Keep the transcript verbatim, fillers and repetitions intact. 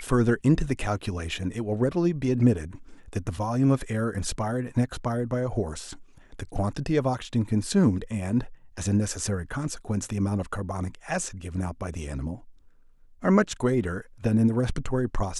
further into the calculation, it will readily be admitted that the volume of air inspired and expired by a horse, the quantity of oxygen consumed, and, as a necessary consequence, the amount of carbonic acid given out by the animal, are much greater than in the respiratory process